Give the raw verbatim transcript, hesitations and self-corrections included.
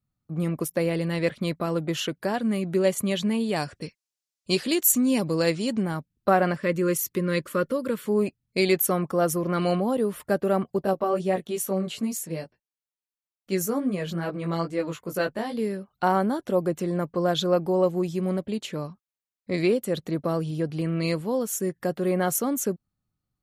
Днемку стояли на верхней палубе шикарные белоснежные яхты. Их лиц не было видно, пара находилась спиной к фотографу и лицом к лазурному морю, в котором утопал яркий солнечный свет. Кизон нежно обнимал девушку за талию, а она трогательно положила голову ему на плечо. Ветер трепал ее длинные волосы, которые на солнце